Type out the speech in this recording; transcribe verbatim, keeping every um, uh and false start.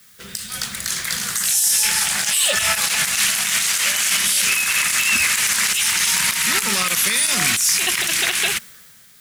You have a lot of fans.